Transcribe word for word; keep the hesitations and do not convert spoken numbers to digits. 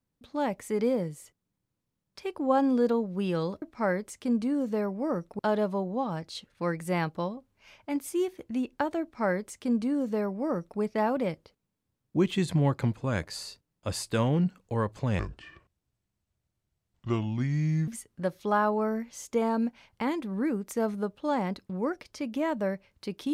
complex it is. Take one little wheel. Parts can do their work out of a watch, for example, and see if the other parts can do their work without it. Which is more complex, a stone or a plant? The leaves, the flower, stem, and roots of the plant work together to keep